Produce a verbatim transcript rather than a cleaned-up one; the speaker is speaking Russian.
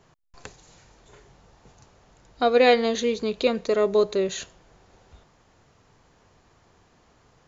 а в реальной жизни кем ты работаешь